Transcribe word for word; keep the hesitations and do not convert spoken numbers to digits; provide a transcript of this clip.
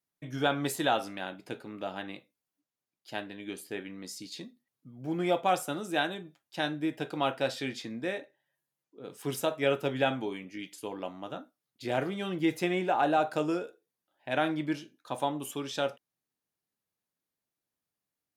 güvenmesi lazım yani bir takımda hani kendini gösterebilmesi için. Bunu yaparsanız yani kendi takım arkadaşları için de fırsat yaratabilen bir oyuncu hiç zorlanmadan. Gervinho'nun yeteneğiyle alakalı herhangi bir kafamda soru işareti